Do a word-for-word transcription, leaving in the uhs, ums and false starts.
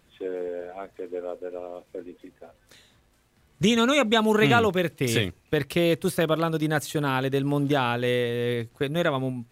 c'è anche della, della felicità. Dino, noi abbiamo un regalo mm, per te, sì. perché tu stai parlando di nazionale, del mondiale, noi eravamo